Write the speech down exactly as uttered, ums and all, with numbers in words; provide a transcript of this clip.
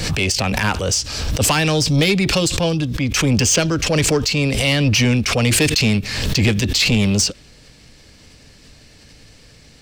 based on Atlas. The finals may be postponed between December twenty fourteen and June twenty fifteen to give the teams